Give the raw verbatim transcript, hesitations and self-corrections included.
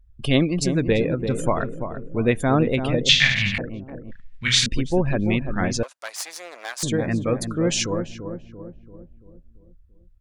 came into the Bay of Dhofar, where they found a kedge anchor, which the people had made prize of by seizing the master and boat's crew ashore.